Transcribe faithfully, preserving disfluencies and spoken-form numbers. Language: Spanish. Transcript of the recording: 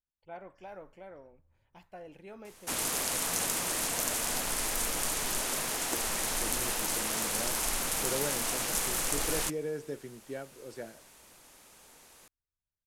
Claro, claro, claro. Hasta del río mete. Es muchísimo mejor. Pero bueno, entonces tú, tú prefieres definitiva, o sea,